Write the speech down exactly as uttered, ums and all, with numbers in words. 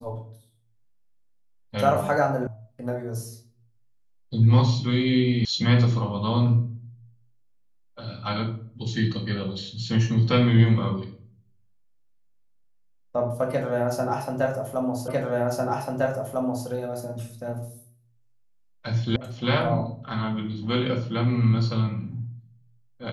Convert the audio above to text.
بالظبط. حلو. تعرف حاجة عن الأجنبي بس؟ المصري سمعت في رمضان آه، حاجات بسيطة كده بس بس مش مهتم بيهم أوي. طب فاكر مثلا أحسن ثلاث أفلام مصرية فاكر مثلا أحسن ثلاث أفلام مصرية مثلا شفتها في... أفلام أفلام آه أنا بالنسبة لي أفلام مثلا